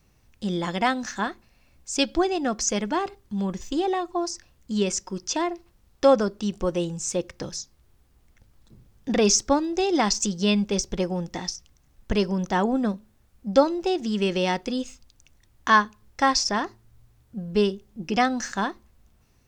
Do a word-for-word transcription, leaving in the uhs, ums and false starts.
En la granja se pueden observar murciélagos y escuchar todo tipo de insectos. Responde las siguientes preguntas. Pregunta uno. ¿Dónde vive Beatriz? A. Casa. B. Granja.